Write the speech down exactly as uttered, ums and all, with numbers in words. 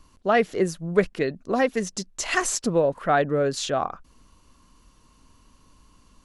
"Life is wicked. Life is detestable," cried Rose Shaw.